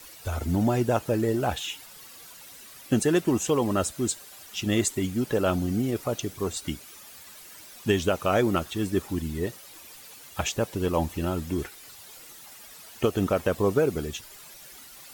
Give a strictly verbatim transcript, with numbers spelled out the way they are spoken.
dar numai dacă le lași. Înțeleptul Solomon a spus, cine este iute la mânie face prostii. Deci dacă ai un acces de furie, așteaptă-te la un final dur. Tot în cartea Proverbele